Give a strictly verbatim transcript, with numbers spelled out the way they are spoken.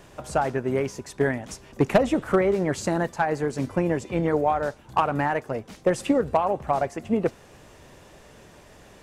Upside to the Ace experience. Because you're creating your sanitizers and cleaners in your water automatically, there's fewer bottle products that you need to